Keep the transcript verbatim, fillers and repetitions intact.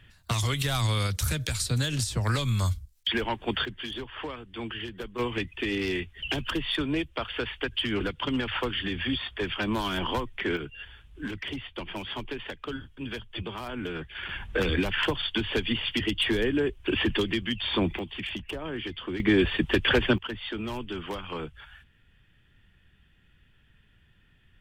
Un regard euh, très personnel sur l'homme. Je l'ai rencontré plusieurs fois, donc j'ai d'abord été impressionné par sa stature. La première fois que je l'ai vu, c'était vraiment un roc, euh, le Christ. Enfin, on sentait sa colonne vertébrale, euh, la force de sa vie spirituelle. C'était au début de son pontificat et j'ai trouvé que c'était très impressionnant de voir... Euh,